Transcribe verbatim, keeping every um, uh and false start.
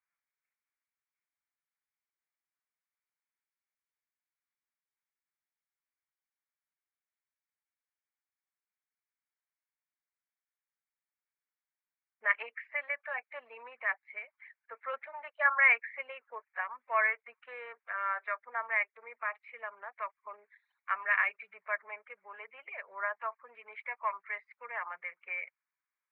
না, এক্সেলে তো একটা লিমিট আছে। তো প্রথম দিকে আমরা এক্সেলেই করতাম, পরের দিকে আহ, যখন আমরা একদমই পারছিলাম না তখন আমরা আইটি ডিপার্টমেন্টকে বলে দিলে ওরা তখন জিনিসটা কম্প্রেস করে আমাদেরকে